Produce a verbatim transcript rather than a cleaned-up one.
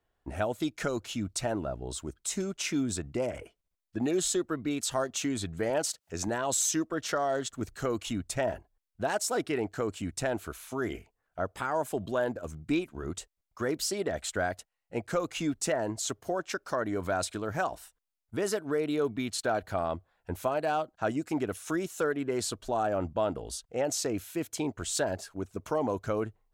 healthy C O Q ten levels with two chews a day. The new Super Beats Heart Chews Advanced is now supercharged with C O Q ten. That's like getting C O Q ten for free. Our powerful blend of beetroot, grapeseed extract, and C O Q ten supports your cardiovascular health. Visit radio beats dot com and find out how you can get a free thirty-day supply on bundles and save fifteen percent with the promo code